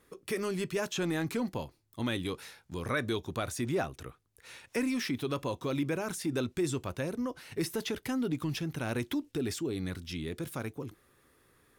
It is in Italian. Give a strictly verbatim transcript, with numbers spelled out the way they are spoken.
che non gli piaccia neanche un po', o meglio, vorrebbe occuparsi di altro. È riuscito da poco a liberarsi dal peso paterno e sta cercando di concentrare tutte le sue energie per fare qualcosa.